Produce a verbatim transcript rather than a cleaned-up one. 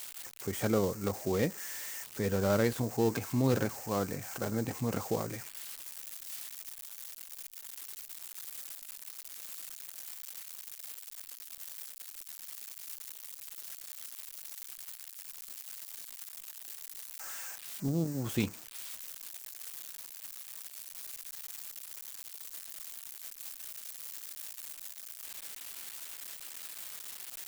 pues ya lo, lo jugué, pero la verdad que es un juego que es muy rejugable, realmente es muy rejugable. Uh, sí.